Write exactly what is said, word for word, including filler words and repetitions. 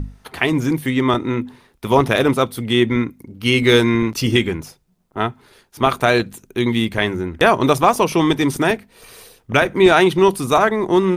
keinen Sinn für jemanden, Davante Adams abzugeben gegen T. Higgins. Ja? Das macht halt irgendwie keinen Sinn. Ja, und das war's auch schon mit dem Snack. Bleibt mir eigentlich nur noch zu sagen und